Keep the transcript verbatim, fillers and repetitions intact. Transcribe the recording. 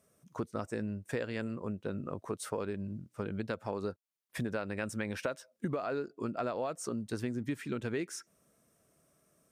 kurz nach den Ferien und dann auch kurz vor den vor der Winterpause findet da eine ganze Menge statt. Überall und allerorts und deswegen sind wir viel unterwegs.